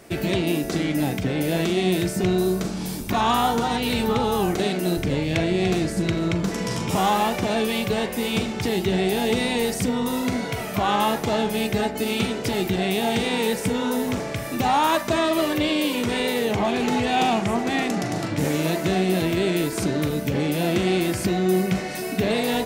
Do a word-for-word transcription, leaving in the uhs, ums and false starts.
గెలిచిన జయ యేసు కావలి ఓడెను జయ యేసు పాత విగతించే జయ యేసు పాత విగతించే జయ యేసు దాతవు నీవే హల్లెలూయా ఆమేన్ జయ జయ యేసు జయ యేసు జయ